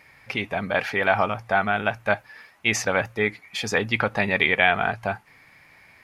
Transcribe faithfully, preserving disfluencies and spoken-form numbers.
Két emberféle haladt el mellette, észrevették, és az egyik a tenyerére emelte.